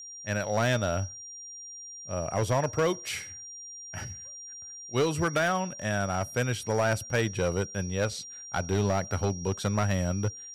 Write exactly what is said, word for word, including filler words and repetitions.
in Atlanta, uh, I was on approach. Wheels were down, and I finished the last page of it. And yes, I do like to hold books in my hand